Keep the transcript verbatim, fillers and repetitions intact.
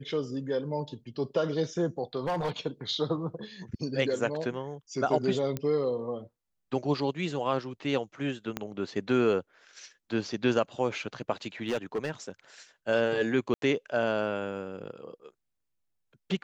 quelque chose également qui est plutôt t'agresser pour te vendre quelque chose illégalement, Exactement. Bah, c'était en plus, déjà un peu. euh, ouais. donc aujourd'hui, ils ont rajouté, en plus de, donc, de ces deux, de ces deux approches très particulières du commerce, euh, le côté euh, pick